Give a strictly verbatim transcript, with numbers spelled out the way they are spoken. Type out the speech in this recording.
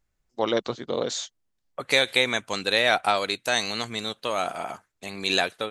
boletos y todo eso. Ok, ok, me pondré a- ahorita en unos minutos a, a- en mi laptop